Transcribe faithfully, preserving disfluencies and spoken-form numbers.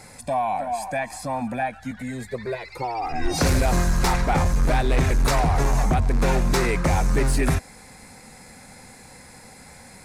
Star, stacks on black, you can use the black card. Pull up, hop out, valet the car. About to go big, got bitches